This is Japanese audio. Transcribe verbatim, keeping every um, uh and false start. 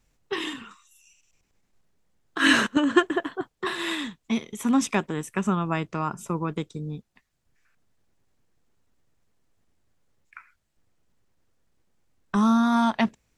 え、楽しかったですかそのバイトは、総合的に？ああ、やっ